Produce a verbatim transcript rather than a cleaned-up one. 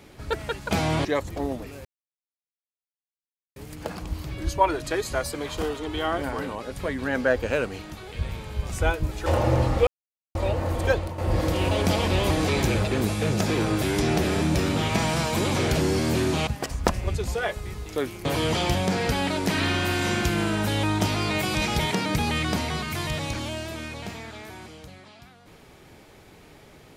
Jeff only. We just wanted to taste test to make sure it was going to be alright. Yeah, I know. That's why you ran back ahead of me. Is that in the truck? Good. It's good. What's it say? It says,